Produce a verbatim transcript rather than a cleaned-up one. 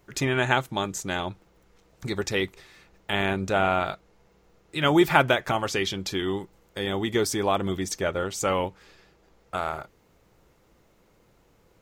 thirteen and a half months now, give or take. And, uh, you know, we've had that conversation too. You know, we go see a lot of movies together. So, uh,